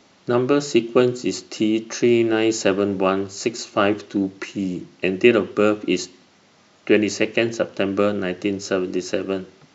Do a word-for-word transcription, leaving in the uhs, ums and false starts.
Number sequence is T three nine seven one six five two P and date of birth is twenty second September nineteen seventy seven.